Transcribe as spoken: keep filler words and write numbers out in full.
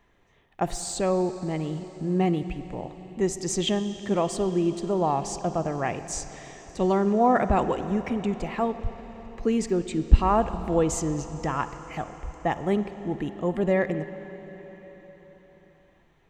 of so many, many people. This decision could also lead to the loss of other rights. To learn more about what you can do to help, please go to pod voices dot help. That link will be over there in the